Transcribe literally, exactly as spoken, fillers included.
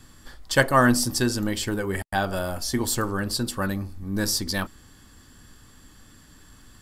Check our instances and make sure that we have a S Q L Server instance running in this example.